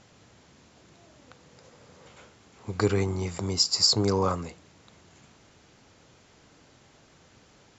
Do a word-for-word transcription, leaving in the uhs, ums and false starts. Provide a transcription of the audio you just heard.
гренни вместе с миланой